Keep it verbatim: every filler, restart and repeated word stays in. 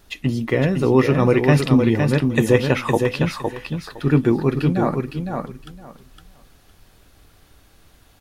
ligę założył amerykański milioner Ezekiasz Hopkins, który był oryginałem.